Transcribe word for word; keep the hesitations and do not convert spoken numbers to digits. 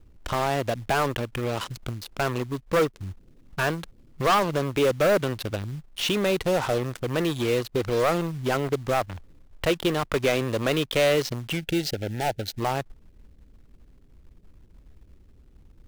tie that bound her to her husband's family was broken, and, rather than be a burden to them, she made her home for many years with her own younger brother, taking up again the many cares and duties of a mother's life.